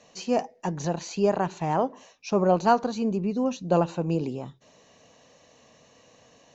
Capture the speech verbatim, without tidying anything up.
exercia Rafael sobre els altres individus de la família.